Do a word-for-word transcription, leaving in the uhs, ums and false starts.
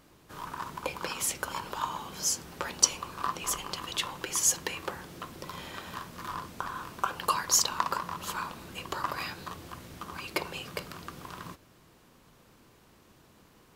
It basically involves printing these individual pieces of paper um, on cardstock from a program where you can make